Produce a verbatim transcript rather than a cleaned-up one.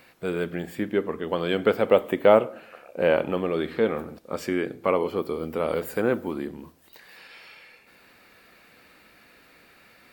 desde el principio, porque cuando yo empecé a practicar eh, no me lo dijeron, así de, para vosotros de entrada, el Zen es budismo.